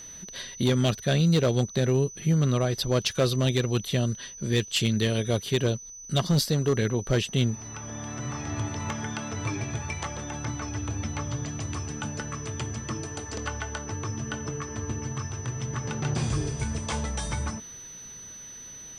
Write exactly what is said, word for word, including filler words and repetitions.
Եվ մարդկային իրավունքներու Human Rights Watch կազմակերպության վերջին դեղեկագիրը նախանցում լուրերով բաժնին